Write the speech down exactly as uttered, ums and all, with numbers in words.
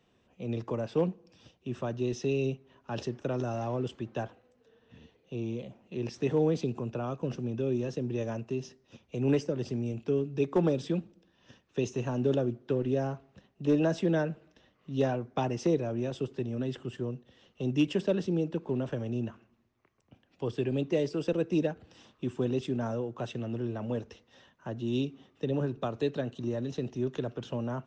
en el corazón y fallece al ser trasladado al hospital. Eh, este joven se encontraba consumiendo bebidas embriagantes en un establecimiento de comercio, festejando la victoria del Nacional, y al parecer había sostenido una discusión en dicho establecimiento con una femenina. Posteriormente a esto se retira y fue lesionado, ocasionándole la muerte. Allí tenemos el parte de tranquilidad en el sentido que la persona